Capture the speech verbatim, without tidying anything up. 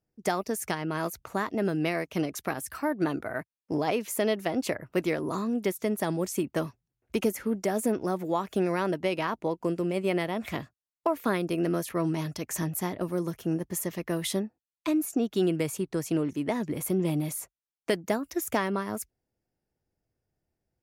Delta SkyMiles Platinum American Express card member, life's an adventure with your long-distance amorcito. Because who doesn't love walking around the Big Apple con tu media naranja? Or finding the most romantic sunset overlooking the Pacific Ocean? And sneaking in besitos inolvidables in Venice. The Delta SkyMiles